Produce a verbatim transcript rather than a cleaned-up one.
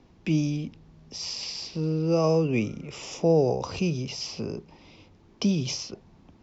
be sorry for his death.